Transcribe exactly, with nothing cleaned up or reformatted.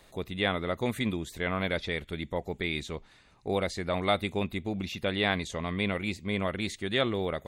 quotidiano della Confindustria non era certo di poco peso. Ora, se da un lato i conti pubblici italiani sono meno, ris- meno a rischio di allora,